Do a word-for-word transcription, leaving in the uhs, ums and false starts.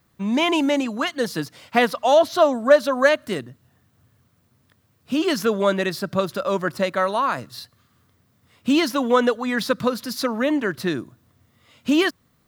many, many witnesses, has also resurrected. He is the one that is supposed to overtake our lives. He is the one that we are supposed to surrender to. He is